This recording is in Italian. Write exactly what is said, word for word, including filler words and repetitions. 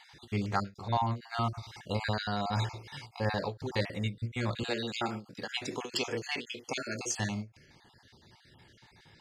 con eh, eh, oppure il mio la tipologia referita, ad esempio